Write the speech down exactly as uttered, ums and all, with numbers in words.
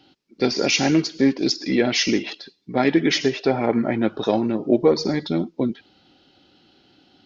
Das Erscheinungsbild ist eher schlicht: Beide Geschlechter haben eine braune Oberseite und